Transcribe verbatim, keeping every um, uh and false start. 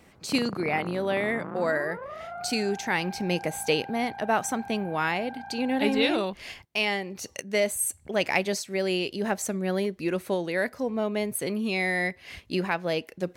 too granular or too trying to make a statement about something wide. Do you know what I, I mean? I do. And this, like, I just really, you have some really beautiful lyrical moments in here. You have like the